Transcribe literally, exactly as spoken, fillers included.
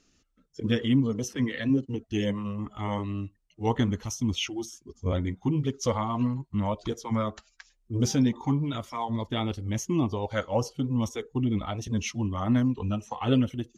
sind ja eben so ein bisschen geendet mit dem ähm, Walk in the Customer's Shoes, sozusagen den Kundenblick zu haben. Und jetzt wollen wir ein bisschen die Kundenerfahrung auf der anderen Seite messen, also auch herausfinden, was der Kunde denn eigentlich in den Schuhen wahrnimmt und dann vor allem natürlich die